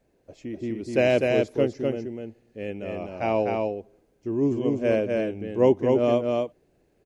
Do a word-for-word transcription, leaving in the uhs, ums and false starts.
She, he was sad, sad for his countrymen, countrymen and, uh, and uh, how, how Jerusalem had, had been broken, broken up, up